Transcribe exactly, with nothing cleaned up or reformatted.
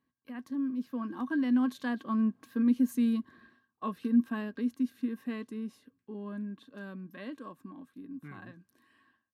Ja, Tim, ich wohne auch in der Nordstadt und für mich ist sie auf jeden Fall richtig vielfältig und ähm, weltoffen auf jeden Mhm. Fall.